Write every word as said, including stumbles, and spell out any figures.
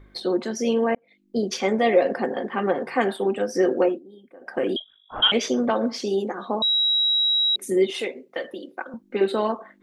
书，就是因为以前的人可能他们看书就是唯一一个可以学新东西然后资讯的地方，比如说